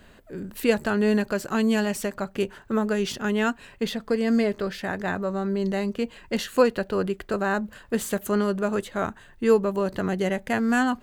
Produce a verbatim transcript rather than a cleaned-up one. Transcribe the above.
fiatal nőnek az anyja leszek, aki maga is anya, és akkor ilyen méltóságában van mindenki, és folytatódik tovább összefonódva, hogyha jóba voltam a gyerekemmel,